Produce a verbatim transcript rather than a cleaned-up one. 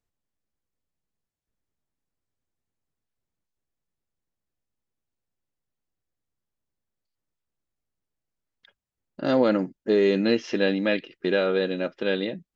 Ah, bueno, eh, no es el animal que esperaba ver en Australia,